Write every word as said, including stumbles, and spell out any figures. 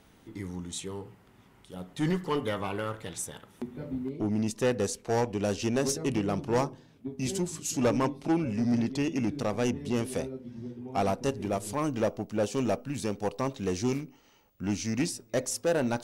évolution qui a tenu compte des valeurs qu'elles servent. Au ministère des Sports, de la Jeunesse et de l'Emploi, Issouf Souleymane prône l'humilité et le travail bien fait. À la tête de la frange de la population la plus importante, les jeunes, le juriste, expert en